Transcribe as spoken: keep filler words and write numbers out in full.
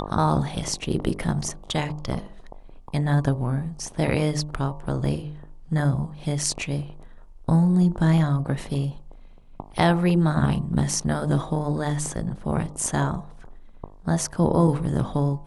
all history becomes subjective. In other words, there is properly no history, only biography. Every mind must know the whole lesson for itself, must go over the whole